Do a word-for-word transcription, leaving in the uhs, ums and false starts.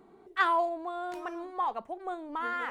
เอามึงมันเหมาะกับพวกมึงมาก